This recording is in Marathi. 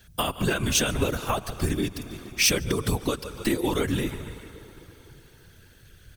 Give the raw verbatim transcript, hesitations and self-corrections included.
आपल्या मिशांवर हात फिरवीत शड्डू ठोकत ते ओरडले,